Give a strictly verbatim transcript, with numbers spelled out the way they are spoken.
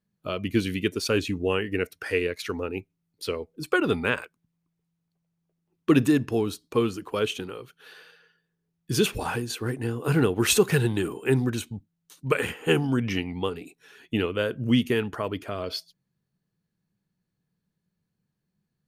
uh, because if you get the size you want, you're going to have to pay extra money. So it's better than that. But it did pose, pose the question of, is this wise right now? I don't know. We're still kind of new and we're just hemorrhaging money. You know, that weekend probably cost